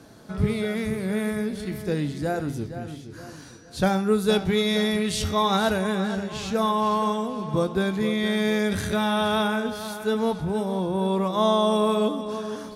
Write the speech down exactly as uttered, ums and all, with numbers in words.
پیش هجده روز پیش چند روز پیش خواهرش با دلی خسته و پر آه